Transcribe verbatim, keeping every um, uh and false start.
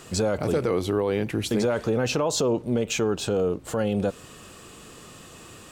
Exactly. I thought that was really interesting. Exactly, and I should also make sure to frame that